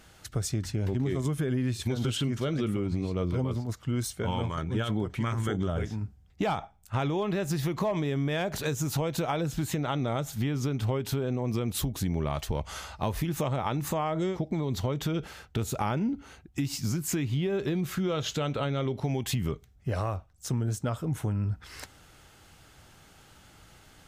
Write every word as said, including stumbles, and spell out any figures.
Was passiert hier? Okay. Hier muss noch so viel erledigt werden. Muss bestimmt Bremse lösen oder so. Bremse muss gelöst werden. Oh Mann, ja gut, machen wir gleich. Ja, hallo und herzlich willkommen. Ihr merkt, es ist heute alles ein bisschen anders. Wir sind heute in unserem Zugsimulator. Auf vielfache Anfrage gucken wir uns heute das an. Ich sitze hier im Führerstand einer Lokomotive. Ja, zumindest nachempfunden.